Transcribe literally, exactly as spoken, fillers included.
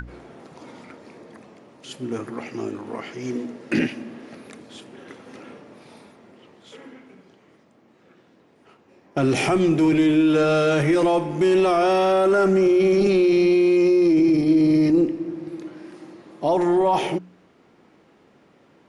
بسم الله الرحمن الرحيم الحمد لله رب العالمين الرحمن